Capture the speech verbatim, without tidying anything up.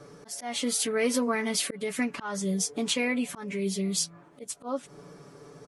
Mustaches to raise awareness for different causes and charity fundraisers. It's both